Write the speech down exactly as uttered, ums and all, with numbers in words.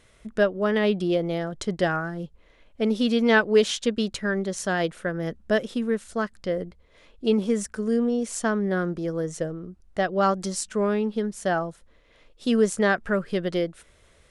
but one idea now, to die, and he did not wish to be turned aside from it, but he reflected, in his gloomy somnambulism, that while destroying himself, he was not prohibited